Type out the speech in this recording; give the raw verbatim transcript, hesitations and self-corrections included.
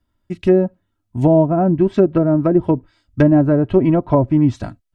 که واقعا دوست دارن ولی خب به نظر تو اینا کافی نیستن.